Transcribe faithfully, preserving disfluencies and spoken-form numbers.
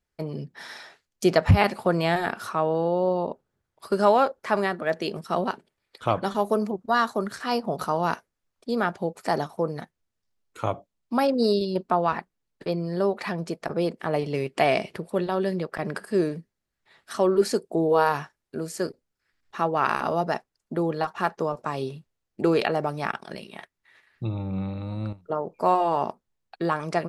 เป็นจิตแพทย์คนเนี้ยเขาคือเขาก็ทำงานปกติของเขาอะครับแล้วเขาค้นพบว่าคนไข้ของเขาอะที่มาพบแต่ละคนอะครับไม่มีประวัติเป็นโรคทางจิตเวชอะไรเลย แต่ทุกคนเล่าเรื่องเดียวกันก็คือเขารู้สึกกลัว รู้สึกผวาว่าแบบโดนลักพาตัวไป โดยอะไรบางอย่างอะไรเงี้ย อืมแล้วก็หลังจาก